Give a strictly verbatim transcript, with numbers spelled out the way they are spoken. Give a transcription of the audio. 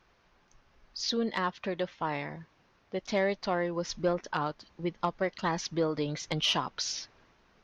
Soon after the fire, the territory was built out with upper-class buildings and shops.